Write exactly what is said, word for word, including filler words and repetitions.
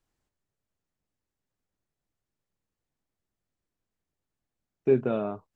对的。